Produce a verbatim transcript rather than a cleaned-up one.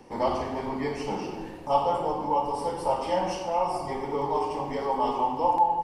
raczej tego nie przeżył. Na pewno była to sekcja ciężka, z niewydolnością wielonarządową.